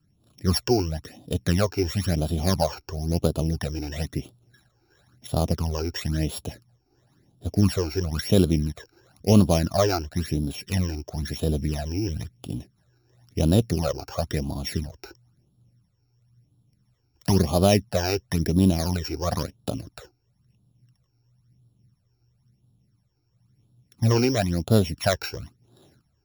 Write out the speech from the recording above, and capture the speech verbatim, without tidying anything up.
Jos tunnet, että jokin sisälläsi havahtuu, lopeta lukeminen heti. Saatat olla yksi meistä. Ja kun se on sinulle selvinnyt, on vain ajan kysymys ennen kuin se selviää niillekin. Ja ne tulevat hakemaan sinut. Turha väittää, ettenkö minä olisi varoittanut. Minun nimeni on Percy Jackson.